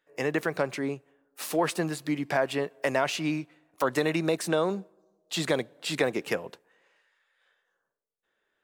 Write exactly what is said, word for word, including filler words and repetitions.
in a different country, forced in this beauty pageant, and now she, if her identity makes known, she's gonna, she's gonna get killed.